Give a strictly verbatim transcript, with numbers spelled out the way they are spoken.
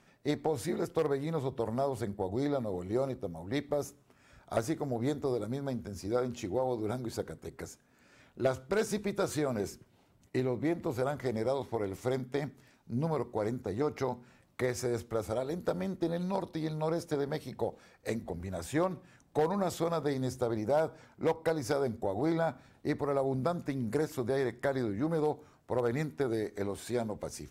y posibles torbellinos o tornados en Coahuila, Nuevo León y Tamaulipas, así como viento de la misma intensidad en Chihuahua, Durango y Zacatecas. Las precipitaciones y los vientos serán generados por el frente número cuarenta y ocho, que se desplazará lentamente en el norte y el noreste de México, en combinación con una zona de inestabilidad localizada en Coahuila y por el abundante ingreso de aire cálido y húmedo proveniente del Océano Pacífico.